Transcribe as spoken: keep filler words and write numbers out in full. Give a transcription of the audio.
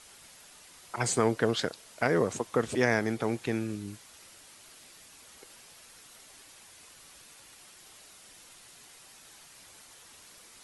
حاسس ان أنا ممكن امشي. ايوه فكر فيها، يعني انت ممكن.